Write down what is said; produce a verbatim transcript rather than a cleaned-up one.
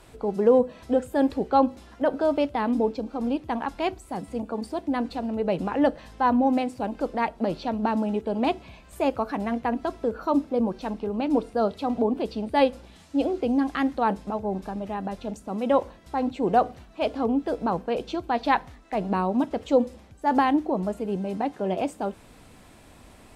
Blue được sơn thủ công, động cơ V tám bốn chấm không lít tăng áp kép sản sinh công suất năm trăm năm mươi bảy mã lực và mô men xoắn cực đại bảy trăm ba mươi niu tơn mét. Xe có khả năng tăng tốc từ không lên một trăm ki lô mét một giờ trong bốn phẩy chín giây. Những tính năng an toàn bao gồm camera ba trăm sáu mươi độ, phanh chủ động, hệ thống tự bảo vệ trước va chạm, cảnh báo mất tập trung. Giá bán của Mercedes-Maybach G L S sáu